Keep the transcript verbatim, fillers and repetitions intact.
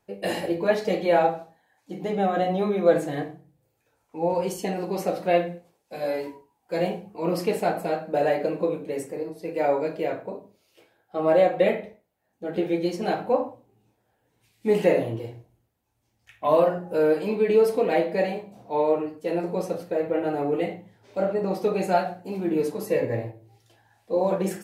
Request है कि आप जितने भी हमारे न्यू व्यूवर्स हैं वो इस चैनल को सब्सक्राइब करें और उसके साथ साथ बेल आइकन को भी प्रेस करें। उससे क्या होगा कि आपको हमारे अपडेट नोटिफिकेशन आपको मिलते रहेंगे। और इन वीडियोस को लाइक करें और चैनल को सब्सक्राइब करना ना भूलें और अपने दोस्तों के साथ इन वीडियोस को शेयर करें। तो डिस्क